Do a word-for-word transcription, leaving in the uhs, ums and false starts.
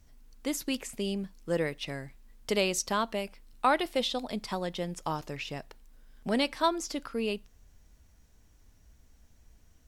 This week's theme, literature. Today's topic, artificial intelligence authorship. When it comes to create